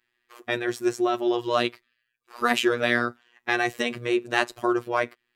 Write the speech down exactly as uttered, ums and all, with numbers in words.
And there's this level of, like, pressure there. And I think maybe that's part of why